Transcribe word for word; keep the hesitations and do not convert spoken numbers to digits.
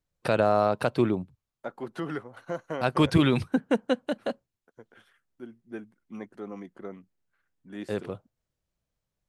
Cara Catulum. A Cthulhu. A Cthulhu. Del, del Necronomicron. Listo. Epa.